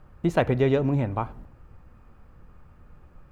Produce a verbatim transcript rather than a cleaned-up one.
ที่ใส่เพชรเยอะๆมึงเห็นปะ